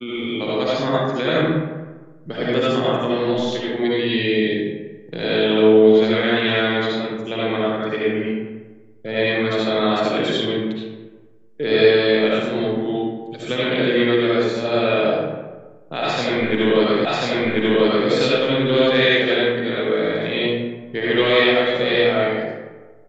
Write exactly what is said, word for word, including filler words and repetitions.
لو أسمع أفلام بحب أسمع أفلام مصري كوميدي. آه، لو زمان يعني مثلا أفلام أحمد حلمي، آه، مثلا عسل أسود، آه، ألف مبروك. الأفلام القديمة دي بحسها أحسن من دلوقتي، أحسن من دلوقتي. بس الأفلام دلوقتي أي كلام كده بقى، يعني إيه، بيعملوا أي حاجة في أي حاجة.